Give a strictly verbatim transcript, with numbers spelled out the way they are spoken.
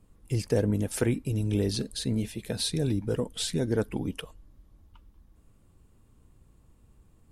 Il termine "free" in inglese significa sia libero sia gratuito.